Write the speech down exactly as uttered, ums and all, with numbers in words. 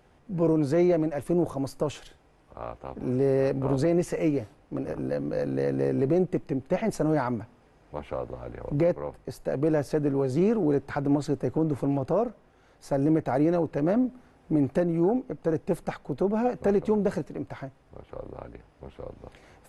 برونزيه من ألفين وخمستاشر اه طبعا لبرونزيه نسائيه من لبنت بتمتحن ثانويه عامه ما شاء الله عليها. جت استقبلها السيد الوزير والاتحاد المصري للتايكوندو في المطار، سلمت علينا وتمام. من تاني يوم ابتدت تفتح كتبها، تالت يوم دخلت الامتحان. ما شاء الله عليها ما شاء الله.